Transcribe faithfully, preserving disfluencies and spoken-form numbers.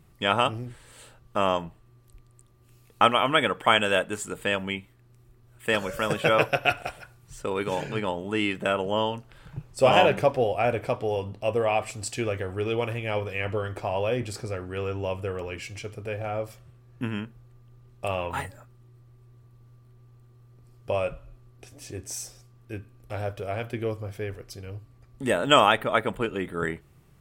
Yeah, huh? Mm-hmm. Um, I'm not. I'm not going to pry into that. This is a family, family friendly show, so we're gonna we're gonna leave that alone. So um, I had a couple. I had a couple of other options too. Like I really want to hang out with Amber and Kale, just because I really love their relationship that they have. Mm-hmm. Um, I, but it's it. I have to. I have to go with my favorites. You know. Yeah. No. I I completely agree.